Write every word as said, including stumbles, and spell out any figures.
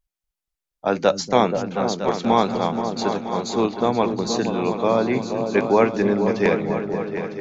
Għaldaqstant Transport Malta se tikkonsulta mal-Kunsilli Lokali rigward din il-materja.